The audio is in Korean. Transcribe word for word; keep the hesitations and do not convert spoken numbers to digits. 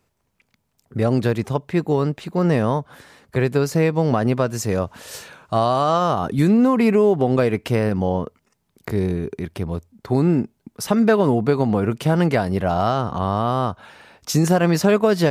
명절이 더 피곤 피곤해요. 그래도 새해 복 많이 받으세요. 아, 윷놀이로 뭔가 이렇게 뭐 그 이렇게 뭐 돈 삼백 원 오백 원 뭐 이렇게 하는 게 아니라 아, 진 사람이 설거지